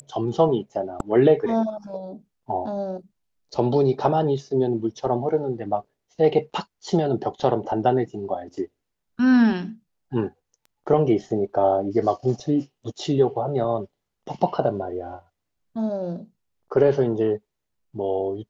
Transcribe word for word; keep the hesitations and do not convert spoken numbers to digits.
점성이 있잖아. 원래 그래. 어, 어, 어, 전분이 가만히 있으면 물처럼 흐르는데 막 세게 팍 치면 벽처럼 단단해지는 거 알지? 음, 음, 그런 게 있으니까 이게 막 뭉칠, 묻히려고 하면 퍽퍽하단 말이야. 어, 그래서 이제 뭐